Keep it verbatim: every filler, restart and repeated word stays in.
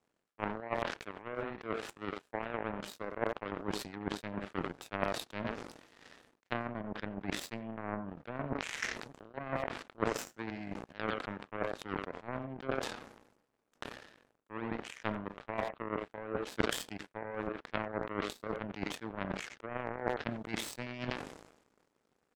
Last array of the filing setup I was using for the testing. Canon can be seen on the bench left with the air compressor behind it. Breech from the proper five sixty-five caliber seventy-two inch barrel can be seen.